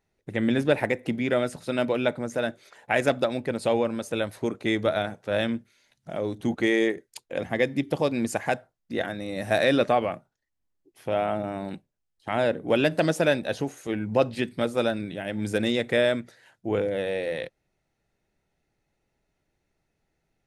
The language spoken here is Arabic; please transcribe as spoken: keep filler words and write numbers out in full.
لكن بالنسبه لحاجات كبيره مثلا، خصوصا انا بقول لك مثلا عايز ابدا ممكن اصور مثلا فور كيه بقى، فاهم؟ او تو كيه. الحاجات دي بتاخد مساحات يعني هائله طبعا. ف مش عارف، ولا انت مثلا اشوف البادجت مثلا يعني ميزانيه كام و